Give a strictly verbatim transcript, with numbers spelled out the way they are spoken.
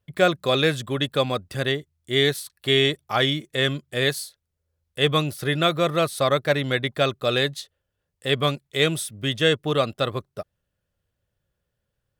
Medical କଲେଜଗୁଡ଼ିକ ମଧ୍ୟରେ S K I M S ଏବଂ ଶ୍ରୀନଗରର ସରକାରୀ ମେଡିକାଲ କଲେଜ ଏବଂ ଏମ୍‌ସ ବିଜୟପୁର ଅନ୍ତର୍ଭୁକ୍ତ ।